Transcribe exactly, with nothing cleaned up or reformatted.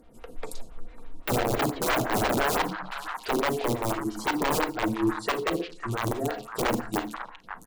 Giovanni Giuseppe Maria Conti.